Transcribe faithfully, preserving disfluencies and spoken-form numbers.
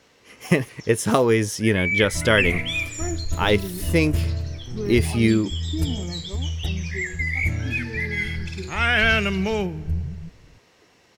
It's always, you know, just starting. I think if you... I am the moon.